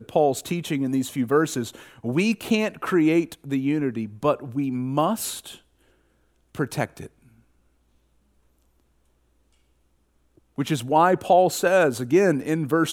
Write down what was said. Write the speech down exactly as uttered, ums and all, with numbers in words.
Paul's teaching in these few verses, we can't create the unity, but we must protect it. Which is why Paul says, again, in verse